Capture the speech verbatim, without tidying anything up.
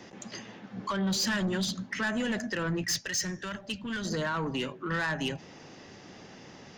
Con los años, Radio Electronics presentó artículos de audio, radio.